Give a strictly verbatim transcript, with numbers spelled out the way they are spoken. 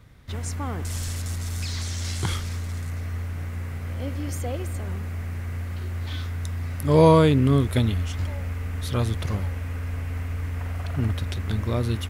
Just fine. If you say so. Ой, ну конечно. Сразу трое. Вот этот одноглазый.